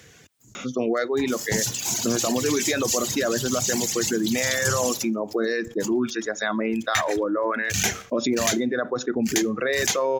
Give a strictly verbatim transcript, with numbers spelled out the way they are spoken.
es un juego y lo que nos estamos divirtiendo, pero sí, a veces lo hacemos pues de dinero, o si no pues de dulces, ya sea menta o bolones, o si no alguien tiene pues que cumplir un reto,